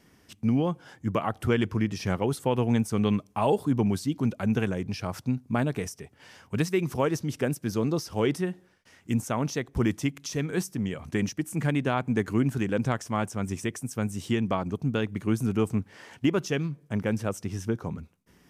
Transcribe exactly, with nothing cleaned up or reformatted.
Nicht nur über aktuelle politische Herausforderungen, sondern auch über Musik und andere Leidenschaften meiner Gäste. Und deswegen freut es mich ganz besonders, heute in Soundcheck Politik Cem Özdemir, den Spitzenkandidaten der Grünen für die Landtagswahl zwanzig sechsundzwanzig hier in Baden-Württemberg, begrüßen zu dürfen. Lieber Cem, ein ganz herzliches Willkommen.